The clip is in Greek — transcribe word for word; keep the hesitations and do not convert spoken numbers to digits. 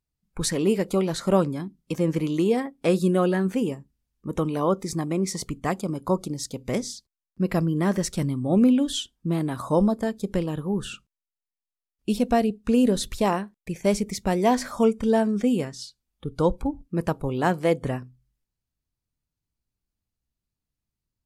που σε λίγα κιόλας χρόνια η Δενδρυλία έγινε Ολλανδία, με τον λαό της να μένει σε σπιτάκια με κόκκινες σκεπές, με καμινάδες και ανεμόμυλους, με αναχώματα και πελαργούς. Είχε πάρει πλήρως πια τη θέση της παλιάς Χολτλανδίας, του τόπου με τα πολλά δέντρα.